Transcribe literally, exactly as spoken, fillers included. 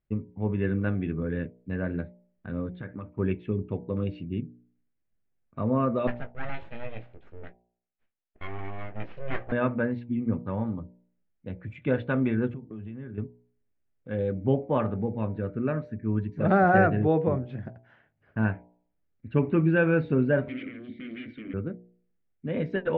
Benim hobilerimden biri böyle ne derler. Hani o çakmak koleksiyonu toplama işi diyeyim. Ama daha Çakmalar şeye geçmişsin. Ee, resim ya ben hiç bilmiyorum, tamam mı? Ya küçük yaştan beri de çok özenirdim. Ee, Bob vardı, Bob amca, hatırlar mısın? Kıvırcık Ha, saçlı ha, T R T'de Bob çıkıyordu. amca. Ha. Çok da güzel böyle sözler söylüyordu. Neyse